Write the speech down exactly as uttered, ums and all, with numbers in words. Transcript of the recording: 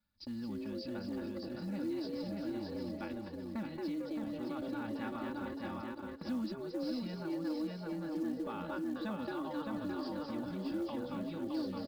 其实我觉得是蛮可惜的，没有这些没有这些失败的，但每次接接我说到去哪里加班哪里加班，可是我想说天哪，我天哪，真的无法。虽然我知道澳洲很刺激，我很喜欢澳洲，因为我